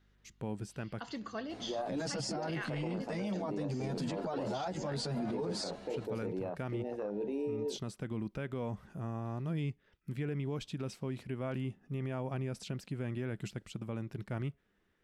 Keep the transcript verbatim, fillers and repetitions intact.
po występach. Nessa sabe que tem um atendimento de qualidade para os servidores. Przed walentynkami trzynastego lutego. No i wiele miłości dla swoich rywali nie miał ani Jastrzębski Węgiel, jak już tak przed walentynkami.